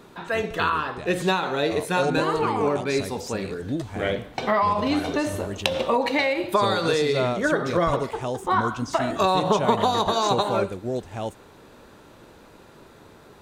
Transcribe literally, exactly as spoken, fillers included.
Thank God. It's not, right? It's not mentally or basil flavored. Right. Are all these this okay? Farley, so you're a drunk. Public health emergency within China. So far, the World Health